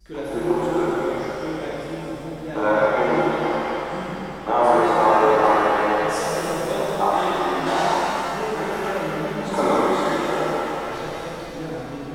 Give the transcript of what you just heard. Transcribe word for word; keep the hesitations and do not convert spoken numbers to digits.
que la